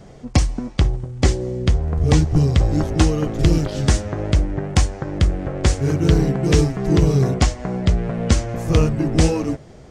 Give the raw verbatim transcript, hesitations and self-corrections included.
Paper is what I'm touching. It ain't no threat. Find me water.